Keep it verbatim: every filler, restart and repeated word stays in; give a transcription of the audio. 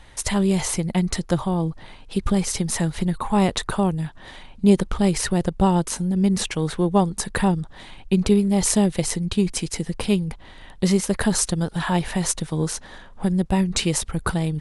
Taliesin entered the hall. He placed himself in a quiet corner, near the place where the bards and the minstrels were wont to come, in doing their service and duty to the king, as is the custom at the high festivals, when the bounteous proclaim